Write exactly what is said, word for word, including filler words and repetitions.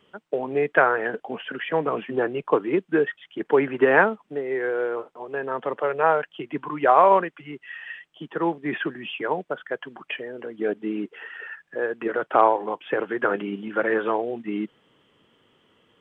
On est en construction dans une année COVID, ce qui n'est pas évident, mais euh, on a un entrepreneur qui est débrouillard et puis qui trouve des solutions parce qu'à tout bout de champ, là, il y a des, euh, des retards là, observés dans les livraisons, des